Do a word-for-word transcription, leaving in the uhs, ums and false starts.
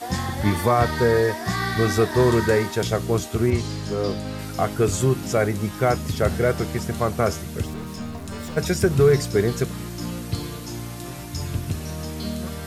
private, vânzătorul de aici și-a construit, a căzut, s-a ridicat și a creat o chestie fantastică, știi? Aceste două experiențe